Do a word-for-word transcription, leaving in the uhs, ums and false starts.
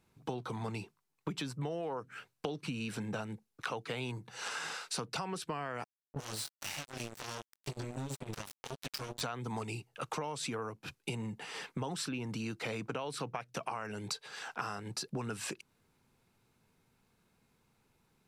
bulk of money, which is more bulky even than cocaine. So Thomas Marr was heavily involved in the movement of both the drugs and the money across Europe, in mostly in the U K, but also back to Ireland. And one of